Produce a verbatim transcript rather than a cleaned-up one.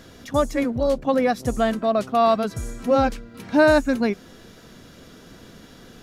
twenty wool polyester blend balaclavas work perfectly